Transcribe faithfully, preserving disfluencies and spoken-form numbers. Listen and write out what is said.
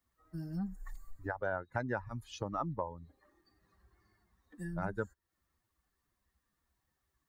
Mhm. Ja, aber er kann ja Hanf schon anbauen. Ähm. Er hat ja